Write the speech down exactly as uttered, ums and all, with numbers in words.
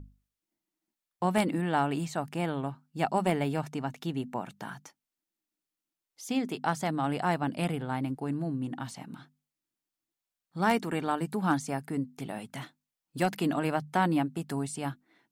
Oven yllä oli iso kello ja ovelle johtivat kiviportaat. Silti asema oli aivan erilainen kuin mummin asema. Laiturilla oli tuhansia kynttilöitä. Jotkin olivat tanjan pituisia,